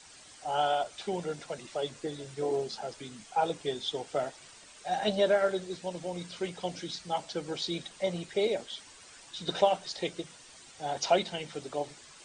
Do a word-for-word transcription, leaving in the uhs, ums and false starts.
Uh, two hundred twenty-five billion euros has been allocated so far, uh, and yet Ireland is one of only three countries not to have received any payout. So the clock is ticking. Uh, it's high time for the government